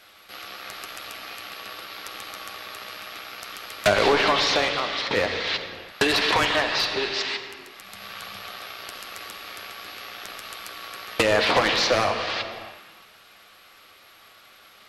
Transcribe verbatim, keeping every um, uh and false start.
Uh, which one's saying not clear? This point S is... Yeah, point south.